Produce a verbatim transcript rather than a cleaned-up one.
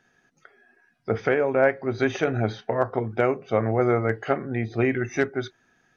The failed acquisition has sparked doubts on whether the company's leadership is